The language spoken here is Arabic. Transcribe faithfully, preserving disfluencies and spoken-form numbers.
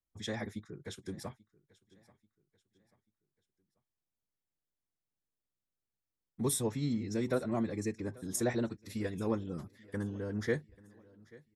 مفيش اي حاجه فيك في الكشف الطبي صح؟ بص هو في زي ثلاث انواع من الاجازات كده. السلاح اللي انا كنت فيه يعني اللي هو ال- كان المشاه،